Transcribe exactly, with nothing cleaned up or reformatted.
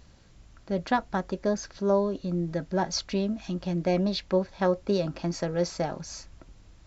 the drug particles flow in the bloodstream and can damage both healthy and cancerous cells